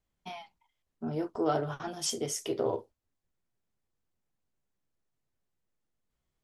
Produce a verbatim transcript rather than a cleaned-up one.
ね、まあよくある話ですけど、